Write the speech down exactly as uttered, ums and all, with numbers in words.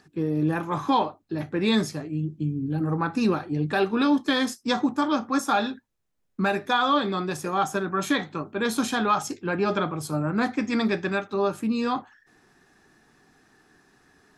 que le arrojó la experiencia y, y la normativa y el cálculo de ustedes y ajustarlo después al mercado en donde se va a hacer el proyecto. Pero eso ya lo, hace, lo haría otra persona. No es que tienen que tener todo definido.